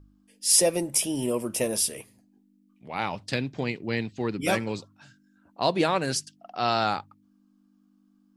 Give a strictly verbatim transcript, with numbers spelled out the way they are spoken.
seventeen over Tennessee. Wow, ten-point win for the yep. Bengals. I'll be honest, uh,